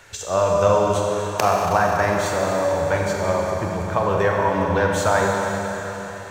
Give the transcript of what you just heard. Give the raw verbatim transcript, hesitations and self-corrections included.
Of those uh, black banks, uh, banks uh, for people of color there on the website.